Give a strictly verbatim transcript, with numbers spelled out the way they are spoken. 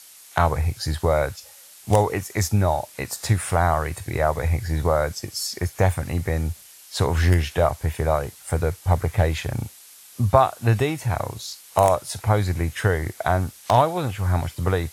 Albert Hicks's words. Well, it's it's not. It's too flowery to be Albert Hicks's words. It's it's definitely been sort of zhuzhed up, if you like, for the publication. But the details are supposedly true, and I wasn't sure how much to believe.